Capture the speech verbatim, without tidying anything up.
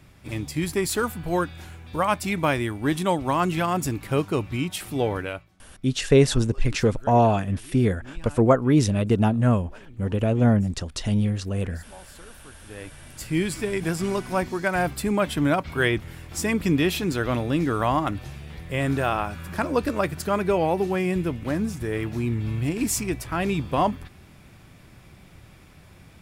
And Tuesday Surf Report brought to you by the original Ron Johns in Cocoa Beach, Florida. Each face was the picture of awe and fear, but for what reason I did not know, nor did I learn until ten years later. Tuesday doesn't look like we're going to have too much of an upgrade. Same conditions are going to linger on. And uh, kind of looking like it's going to go all the way into Wednesday. We may see a tiny bump